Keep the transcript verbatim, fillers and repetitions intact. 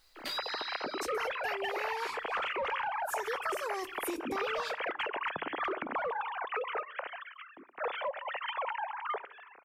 絶対に。